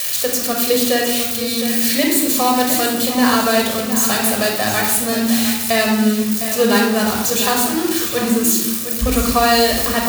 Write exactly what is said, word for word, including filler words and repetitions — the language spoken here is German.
dazu verpflichtet, die schlimmsten Formen von Kinderarbeit und Zwangsarbeit der Erwachsenen ähm, so langsam abzuschaffen. Und dieses Protokoll hat